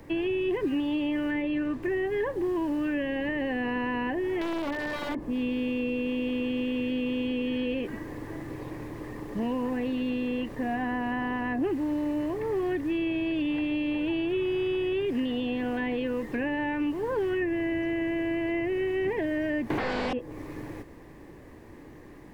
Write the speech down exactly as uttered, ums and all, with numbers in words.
Милою пробурати, ой, как будет милою пробурати.